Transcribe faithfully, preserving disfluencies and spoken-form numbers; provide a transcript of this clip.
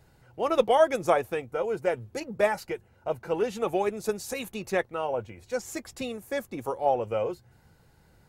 One of the bargains, I think, though, is that big basket of collision avoidance and safety technologies. Just sixteen fifty for all of those.